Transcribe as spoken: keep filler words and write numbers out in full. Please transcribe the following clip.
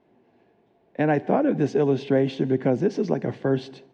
And I thought of this illustration because this is like a first